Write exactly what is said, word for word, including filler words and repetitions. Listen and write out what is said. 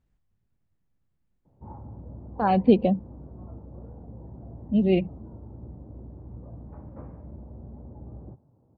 हाँ ठीक है। जी।